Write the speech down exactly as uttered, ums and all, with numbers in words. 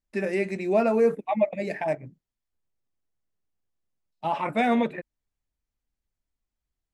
طلع يجري ولا وقف وعمل اي حاجه. اه حرفيا هم